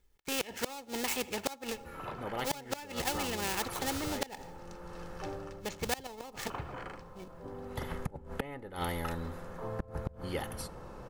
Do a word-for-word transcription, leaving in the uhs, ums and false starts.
في الرعب من ناحيه الرعب اللي هو الرعب القوي اللي ما عرفتش انام منه ده لا، بس بقى لو رعب خ... Well, Bandit Iron, yes.